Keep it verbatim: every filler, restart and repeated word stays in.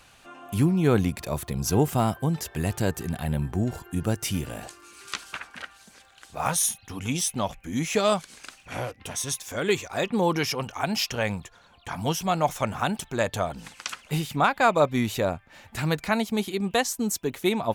Junior liegt auf dem Sofa und blättert in einem Buch über Tiere. Was? Du liest noch Bücher? Das ist völlig altmodisch und anstrengend. Da muss man noch von Hand blättern. Ich mag aber Bücher. Damit kann ich mich eben bestens bequem auf